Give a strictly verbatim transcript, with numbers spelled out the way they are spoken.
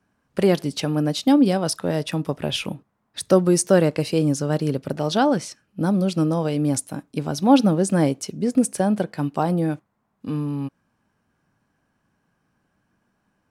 Прежде чем мы начнем, я вас кое о чем попрошу. Чтобы история кофейни «Заварили» продолжалась, нам нужно новое место. И, возможно, вы знаете бизнес-центр, компанию... М-